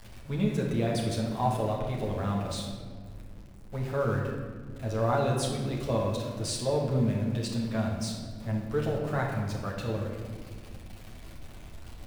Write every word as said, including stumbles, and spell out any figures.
We knew that the ice was in awful upheaval around us. We heard, as our eyelids sweetly closed, the slow booming of distant guns and brittle crackings of artillery.